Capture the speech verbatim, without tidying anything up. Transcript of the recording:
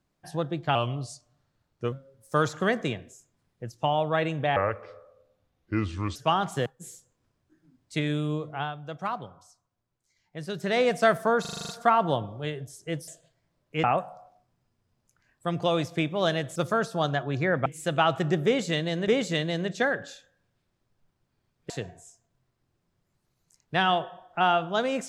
That's what becomes the First Corinthians. It's Paul writing back his responses to um, the problems. And so today it's our first problem. It's, it's, it's out from Chloe's people, and it's the first one that we hear about. It's about the division in the division in the church. Now, uh, let me explain.